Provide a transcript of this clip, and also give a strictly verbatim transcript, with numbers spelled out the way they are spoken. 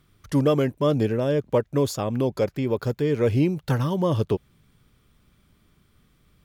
ટુર્નામેન્ટમાં નિર્ણાયક પટનો સામનો કરતી વખતે રહીમ તણાવમાં હતો.